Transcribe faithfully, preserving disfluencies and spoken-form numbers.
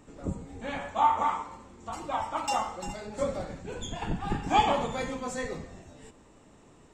Eh, pak, pak, tangkap, tangkap. Sampai jumpa saya.